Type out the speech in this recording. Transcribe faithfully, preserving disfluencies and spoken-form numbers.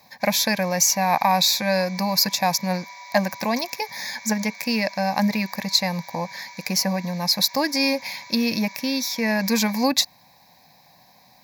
розширилася аж до сучасної електроніки завдяки Андрію Кириченку, який сьогодні у нас у студії, і який дуже влучно